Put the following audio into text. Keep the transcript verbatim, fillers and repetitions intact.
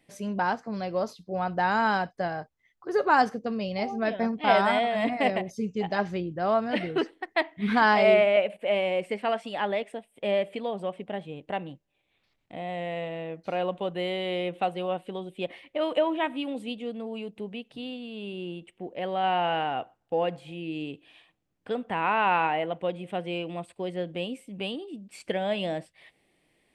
assim, básica, um negócio, tipo uma data, coisa básica também, né? Você vai perguntar é, né? É, o sentido da vida, oh meu Deus. Mas... É, é, você fala assim, Alexa, é, filosofe pra, pra mim. É, para ela poder fazer a filosofia. Eu, eu já vi uns vídeos no YouTube que, tipo, ela pode cantar, ela pode fazer umas coisas bem, bem estranhas.